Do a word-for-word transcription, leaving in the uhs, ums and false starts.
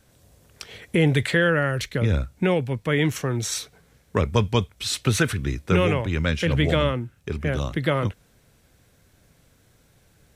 In the Kerr article? Yeah. No, but by inference. Right, but but specifically, there no, won't no, be a mention of woman. It'll be yeah, gone. It'll be gone.